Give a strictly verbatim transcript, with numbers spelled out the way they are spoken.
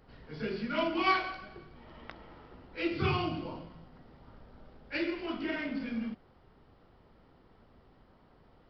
and says, you know what? It's over. Ain't no more gangs in New York.